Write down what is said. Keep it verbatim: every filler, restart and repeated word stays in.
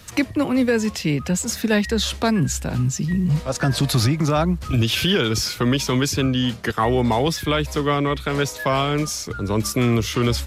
Es gibt eine Universität, das ist vielleicht das Spannendste an Siegen. Was kannst du zu Siegen sagen? Nicht viel, das ist für mich so ein bisschen die graue Maus vielleicht sogar Nordrhein-Westfalens. Ansonsten ein schönes